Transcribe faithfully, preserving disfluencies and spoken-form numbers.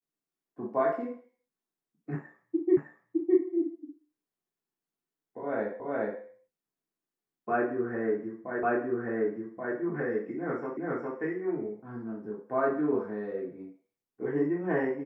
Tupac? Qual é? Qual é? Pai do reggae, o pai, pai do reggae, o pai do reggae. Não, só, não, só tem um. Ai, meu Deus. Pai do reggae. O rei do reggae.